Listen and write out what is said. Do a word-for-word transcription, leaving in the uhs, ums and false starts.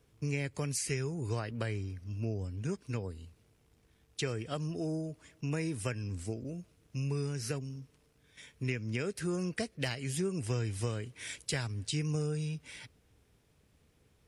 Nghe con sếu gọi bầy mùa nước nổi, trời âm u mây vần vũ mưa rông. Niềm nhớ thương cách đại dương vời vợi, chàm chim ơi